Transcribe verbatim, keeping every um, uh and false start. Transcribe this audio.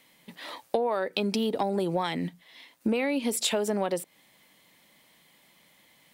or indeed only one. Mary has chosen what is